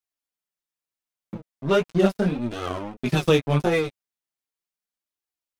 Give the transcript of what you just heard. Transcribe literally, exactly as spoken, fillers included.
Like, yes and no. Because, like, once I...